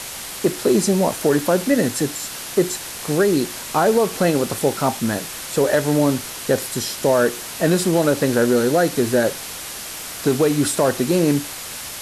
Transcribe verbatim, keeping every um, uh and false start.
It plays in what, forty-five minutes. It's it's great. I love playing it with the full complement, so everyone gets to start. And this is one of the things I really like, is that the way you start the game,